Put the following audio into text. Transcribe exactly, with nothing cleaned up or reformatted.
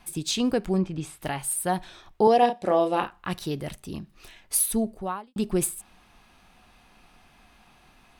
Questi cinque punti di stress, ora prova a chiederti su quali di questi